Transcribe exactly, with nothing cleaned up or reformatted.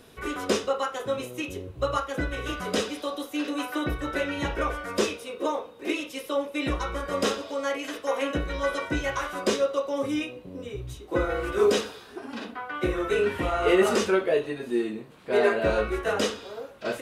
Babacas não me cite, babacas não me irrite. Estou tossindo insultos, desculpem minha bronquite. Bom, beat, sou um filho abandonado com o nariz escorrendo filosofia. Acho que eu tô com rinite. Quando eu vim falar, esse trocadilho dele, caralho.